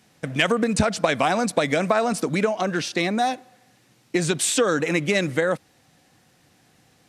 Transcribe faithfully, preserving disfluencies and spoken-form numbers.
have never been touched by violence, by gun violence, that we don't understand that is absurd. And again, verify.